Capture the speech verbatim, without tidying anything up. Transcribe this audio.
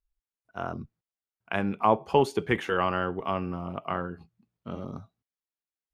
Um, and I'll post a picture on our on uh, our uh,